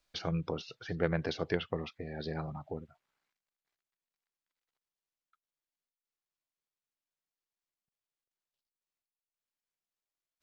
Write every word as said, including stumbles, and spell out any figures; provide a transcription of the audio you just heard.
son pues simplemente socios con los que has llegado a un acuerdo.